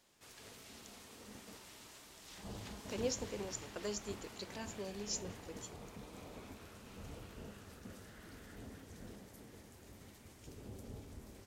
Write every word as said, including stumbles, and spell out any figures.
Конечно, конечно, подождите, прекрасная лично в пути.